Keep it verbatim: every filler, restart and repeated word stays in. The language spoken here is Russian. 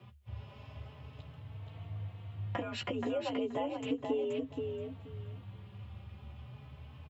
Крошка Ева летает в Икее.